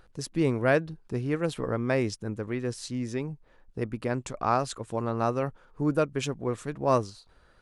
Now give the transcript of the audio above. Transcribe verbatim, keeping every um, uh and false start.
This being read, the hearers were amazed, and the reader ceasing, they began to ask of one another who that Bishop Wilfrid was.